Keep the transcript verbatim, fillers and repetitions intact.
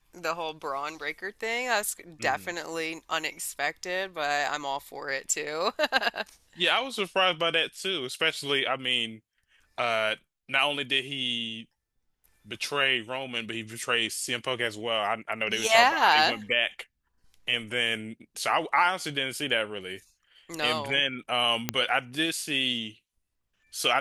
the whole Braun Breaker thing. That's Hmm. definitely unexpected, but I'm all for it too. Yeah, I was surprised by that too. Especially, I mean, uh, not only did he betray Roman, but he betrayed C M Punk as well. I, I know they was talking about how they Yeah. went back, and then so I, I honestly didn't see that really. And No. then, um, but I did see. So I,